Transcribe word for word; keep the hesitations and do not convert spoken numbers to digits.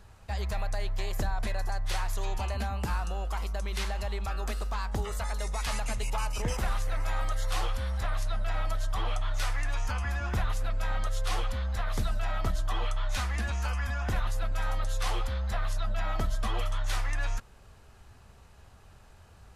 Kaya kamatay kesa pera tatraso. Wala ng amo kahit dami nilang alimango. Ito pa ako sa kalawakan na kadikwatro. Lakas ng kamats ko, lakas ng kamats ko. Sabi na, sabi na, lakas ng kamats ko, lakas ng kamats ko. Sabi na, sabi na, lakas ng kamats ko, lakas ng kamats ko. Sabi na,